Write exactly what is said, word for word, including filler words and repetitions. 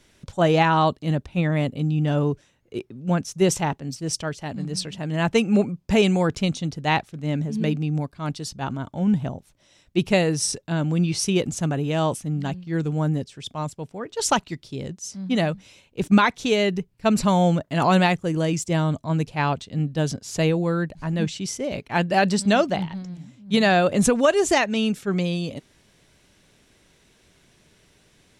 play out in a parent, and you know, it, once this happens, this starts happening, mm-hmm. this starts happening. And I think more, paying more attention to that for them has mm-hmm. made me more conscious about my own health. Because um, when you see it in somebody else and like mm-hmm. you're the one that's responsible for it, just like your kids, mm-hmm. you know, if my kid comes home and automatically lays down on the couch and doesn't say a word, I know she's sick. I, I just know that, mm-hmm. you know. And so what does that mean for me?